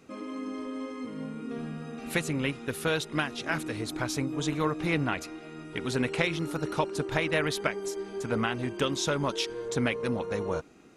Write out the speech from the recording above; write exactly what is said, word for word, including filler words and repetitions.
Fittingly, the first match after his passing was a European night. It was an occasion for the Kop to pay their respects to the man who'd done so much to make them what they were.